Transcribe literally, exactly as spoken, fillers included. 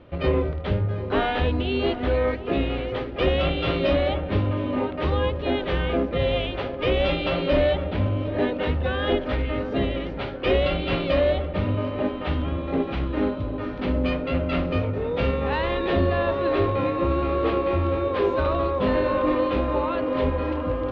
I need your kiss. Hey, yeah. What more can I say? Hey, yeah. And I can't resist. Hey, yeah. I'm in love with you. So tell me what to do.